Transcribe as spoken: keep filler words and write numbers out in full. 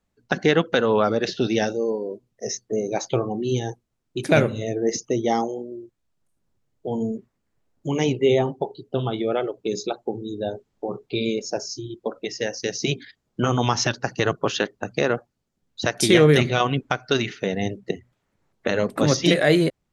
taquero, pero haber estudiado este, gastronomía y Claro, tener este, ya un, un- una idea un poquito mayor a lo que es la comida, por qué es así, por qué se hace así, no nomás ser taquero por ser taquero, o sea, que sí, ya obvio. tenga un impacto diferente, pero pues Como te, sí, hay